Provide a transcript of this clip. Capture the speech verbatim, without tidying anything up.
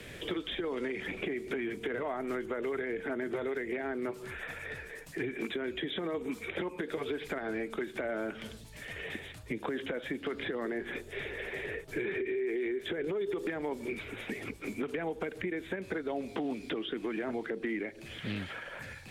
Istruzioni che però hanno il valore, hanno il valore che hanno. Eh, cioè, ci sono troppe cose strane in questa, in questa situazione. Eh, cioè noi dobbiamo, dobbiamo partire sempre da un punto se vogliamo capire. Mm.